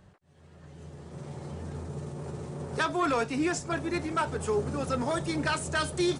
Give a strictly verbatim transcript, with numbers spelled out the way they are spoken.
Jawohl, Leute, hier ist mal wieder die Muppet Show mit unserem heutigen Gast, das Steve.